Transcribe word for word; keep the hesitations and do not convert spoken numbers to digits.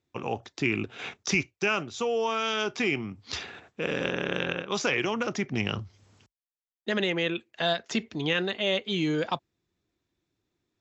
och till titeln. Så Tim, eh, vad säger du om den tippningen? Nej men Emil, eh, tippningen är, är ju